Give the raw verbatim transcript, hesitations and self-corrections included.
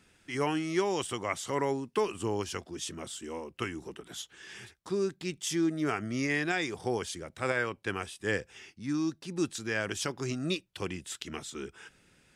よん要素が揃うと増殖しますよということです。空気中には見えない胞子が漂ってまして、有機物である食品に取り付きます。